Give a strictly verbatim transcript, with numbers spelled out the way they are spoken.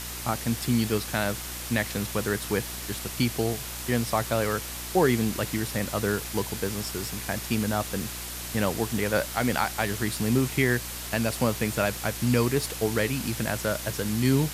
uh, continue those kind of connections, whether it's with just the people here in the Sauk Valley or or even, like you were saying, other local businesses and kind of teaming up and, you know, working together. I mean, I, I just recently moved here, and that's one of the things that I've, I've noticed already, even as a as a new